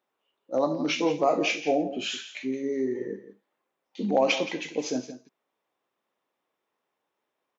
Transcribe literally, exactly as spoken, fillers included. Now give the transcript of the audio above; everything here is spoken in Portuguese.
ela mostrou vários pontos que, que mostram que, tipo assim,